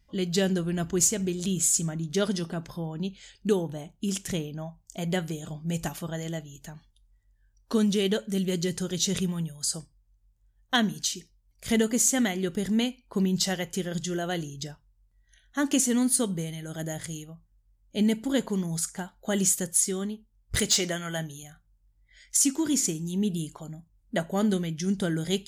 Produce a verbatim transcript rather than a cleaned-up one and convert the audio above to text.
leggendovi una poesia bellissima di Giorgio Caproni, dove il treno è davvero metafora della vita. Congedo del viaggiatore cerimonioso. Amici, credo che sia meglio per me cominciare a tirar giù la valigia, anche se non so bene l'ora d'arrivo e neppure conosca quali stazioni precedano la mia. Sicuri segni mi dicono, da quando m'è giunto all'orecchio